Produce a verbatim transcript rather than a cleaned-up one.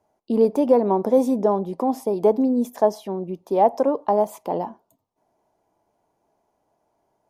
Il est également président du conseil d'administration du Teatro alla Scala.